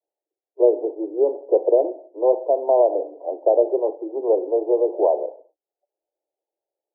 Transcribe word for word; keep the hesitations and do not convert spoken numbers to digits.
Les decisions que pren no estan malament, encara que no siguin les més adequades.